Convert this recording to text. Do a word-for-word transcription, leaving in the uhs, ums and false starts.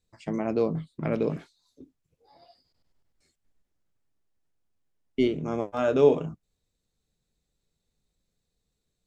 Cioè Maradona, Maradona. Sì, ma Maradona.